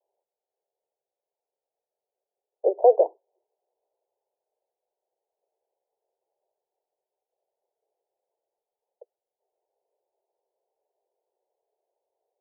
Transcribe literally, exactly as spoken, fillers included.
E tabi.